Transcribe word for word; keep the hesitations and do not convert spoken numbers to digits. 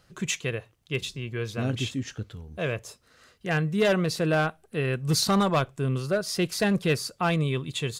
üç kere geçtiği gözlenmiş. Neredeyse üç katı olmuş. Evet. Yani diğer mesela e, The Sun'a baktığımızda seksen kez aynı yıl içerisinde